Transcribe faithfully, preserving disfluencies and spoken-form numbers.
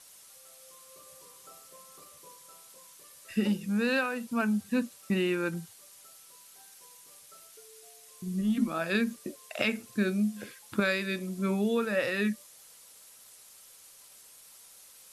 Ich will euch mal 'n Tipp geben. Niemals Ecken bei den Symbolen